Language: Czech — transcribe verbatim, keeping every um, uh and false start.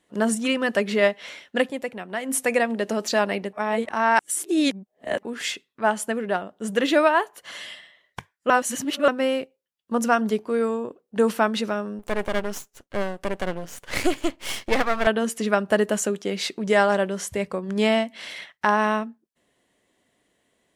nazdílíme, takže mrkněte k nám na Instagram, kde toho třeba najdete a si už vás nebudu dál zdržovat. Se smyšlami moc vám děkuju, doufám, že vám tady ta radost, tady ta radost, já mám radost, že vám tady ta soutěž udělala radost jako mě a